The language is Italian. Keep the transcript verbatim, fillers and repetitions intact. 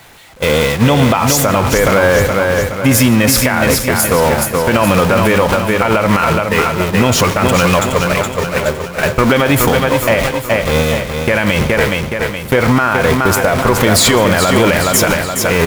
eh, non bastano per eh, disinnescare questo fenomeno davvero, davvero allarmante, non soltanto nel nostro paese. Il problema di fondo è, è chiaramente, chiaramente fermare questa propensione alla violenza, eh,